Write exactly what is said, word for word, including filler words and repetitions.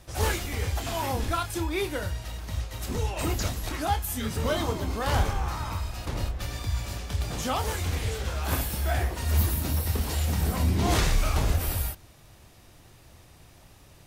Oh, got too eager. Gutsy play with the grab. Jump.